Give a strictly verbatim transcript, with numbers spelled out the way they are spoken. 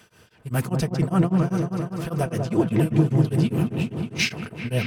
Il m'a contacté. Non, non, non, non, faire de la radio, du lundi au vendredi. Merde.